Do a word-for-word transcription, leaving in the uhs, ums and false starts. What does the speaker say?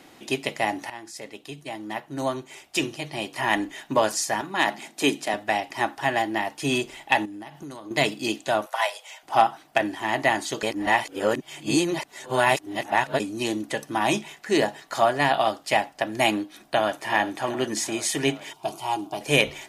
กิจการทางเศรษฐกิจอย่างหนักหน่วงจึงเฮ็ดให้ท่านบ่สามารถที่จะแบกรับภาระหน้าที่อันหนักหน่วงได้อีกต่อไปเพราะปัญหาด้านสุขภาพนะเดี๋ยวยินไว้นะครับไปยื่นจดหมายเพื่อขอลาออกจากตำแหน่งต่อท่านทองรุ่นศรีสุฤทธิ์ประธานประเทศ